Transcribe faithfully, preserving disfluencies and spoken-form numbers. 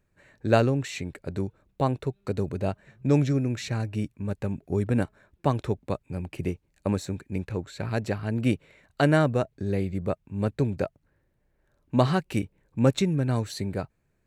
ꯂꯥꯂꯣꯡꯁꯤꯡ ꯑꯗꯨ ꯄꯥꯡꯊꯣꯛꯀꯗꯧꯕꯗ ꯅꯣꯡꯖꯨ ꯅꯨꯡꯁꯥꯒꯤ ꯃꯇꯝ ꯑꯣꯏꯕꯅ ꯄꯥꯡꯊꯣꯛꯄ ꯉꯝꯈꯤꯗꯦ ꯑꯃꯁꯨꯡ ꯅꯤꯡꯊꯧ ꯁꯥꯍ ꯖꯥꯍꯥꯟꯒꯤ ꯑꯅꯥꯕ ꯂꯩꯔꯤꯕ ꯃꯇꯨꯡꯗ ꯃꯍꯥꯛꯀꯤ ꯃꯆꯤꯟ ꯃꯅꯥꯎꯁꯤꯡꯒ